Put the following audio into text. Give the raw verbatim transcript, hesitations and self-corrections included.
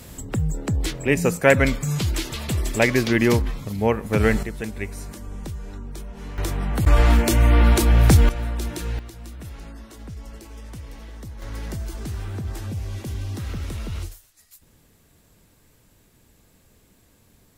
Please subscribe and like this video for more relevant tips and tricks.